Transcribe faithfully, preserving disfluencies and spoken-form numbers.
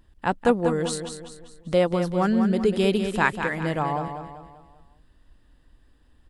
At the worst, there was one mitigating factor in it all.